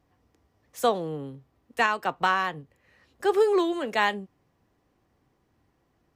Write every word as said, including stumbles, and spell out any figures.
ส่งเจ้ากลับบ้านก็เพิ่งรู้เหมือนกัน